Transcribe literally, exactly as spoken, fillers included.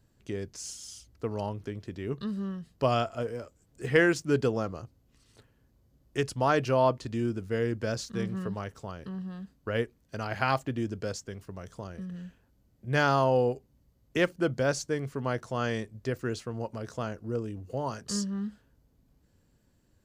it's the wrong thing to do. Mm-hmm. But uh, here's the dilemma. It's my job to do the very best thing mm-hmm. for my client, mm-hmm. right? And I have to do the best thing for my client. Mm-hmm. Now, if the best thing for my client differs from what my client really wants, mm-hmm.